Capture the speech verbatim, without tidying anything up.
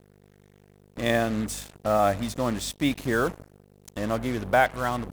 And uh, he's going to speak here, and I'll give you the background